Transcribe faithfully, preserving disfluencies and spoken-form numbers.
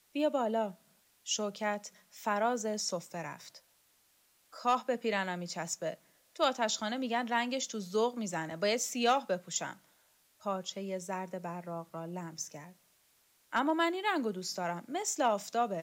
بیا بالا. شوکت فراز صفه رفت. کاه به پیرنم میچسبه. تو آتشخانه میگن رنگش تو ذوق میزنه. باید سیاه بپوشم. پارچه زرد براق را لمس کرد. اما من این رنگو دوست دارم. مثل آفتابه.